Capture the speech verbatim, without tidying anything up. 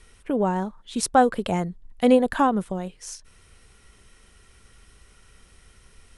After a while, she spoke again, and in a calmer voice.